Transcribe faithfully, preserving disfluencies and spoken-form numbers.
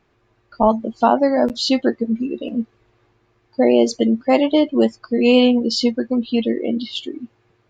Called the "father of supercomputing", Cray has been credited with creating the supercomputer industry.